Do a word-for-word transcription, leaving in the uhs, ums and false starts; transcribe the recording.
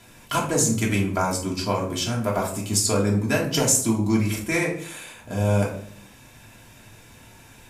قبل از اینکه به این وضع دوچار بشن و وقتی که سالم بودن جسته و گریخته